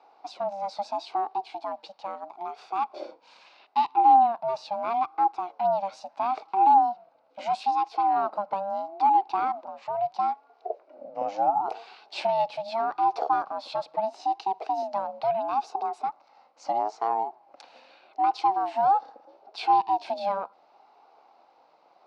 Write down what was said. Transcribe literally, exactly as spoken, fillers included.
sur des associations étudiantes picardes, la F A P, et l'Union nationale interuniversitaire, l'U N I. Je suis actuellement en compagnie de Lucas. Bonjour Lucas. Bonjour. Tu es étudiant L trois en sciences politiques et président de l'U N A F, c'est bien ça? C'est bien ça, oui. Mathieu, bonjour. Tu es étudiant